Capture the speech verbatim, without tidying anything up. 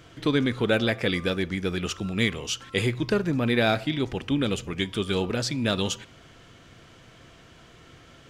de mejorar la calidad de vida de los comuneros, ejecutar de manera ágil y oportuna los proyectos de obra asignados